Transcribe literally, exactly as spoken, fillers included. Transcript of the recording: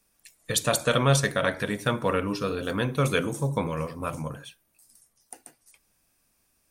Estas termas se caracterizan por el uso de elementos de lujo como los mármoles.